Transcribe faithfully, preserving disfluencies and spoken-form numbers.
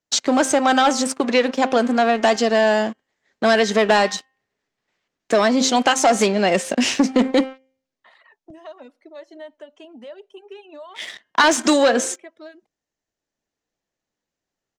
Acho que uma semana elas descobriram que a planta, na verdade, era não era de verdade. Então a gente não tá sozinho nessa. Não, eu fico imaginando quem deu e quem ganhou. As duas. Que a planta...